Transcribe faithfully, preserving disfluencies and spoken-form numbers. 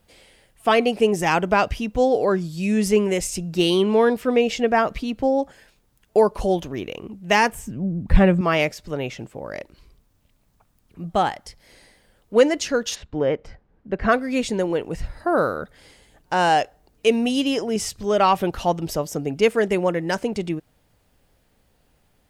finding things out about people or using this to gain more information about people, or cold reading. That's kind of my explanation for it. But when the church split, the congregation that went with her uh, immediately split off and called themselves something different. They wanted nothing to do with